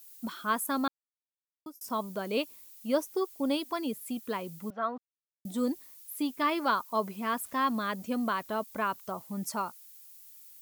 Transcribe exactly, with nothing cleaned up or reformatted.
भाषामा शब्दले यस्तो कुनै पनि सिपलाई बुझाउँछ जुन सिकाइ वा अभ्यासका माध्यमबाट प्राप्त हुन्छ।